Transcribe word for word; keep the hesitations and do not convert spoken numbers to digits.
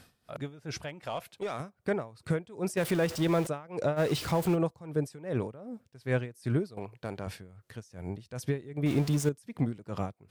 gewisse Sprengkraft. Ja, genau. Es könnte uns ja vielleicht jemand sagen, äh, ich kaufe nur noch konventionell, oder? Das wäre jetzt die Lösung dann dafür, Christian. Nicht, dass wir irgendwie in diese Zwickmühle geraten.